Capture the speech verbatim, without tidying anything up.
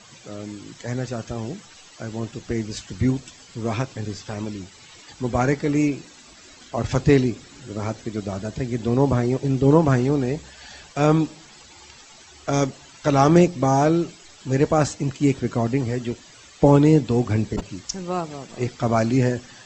कहना चाहता हूँ, आई वॉन्ट टू पे दिस ट्रिब्यूट टू राहत एंड हिज फैमिली। मुबारक अली और फ़तेह अली, राहत के जो दादा थे, ये दोनों भाइयों इन दोनों भाइयों ने um, uh, कलाम इकबाल, मेरे पास इनकी एक रिकॉर्डिंग है जो पौने दो घंटे की, वाह वाह, एक कवाली है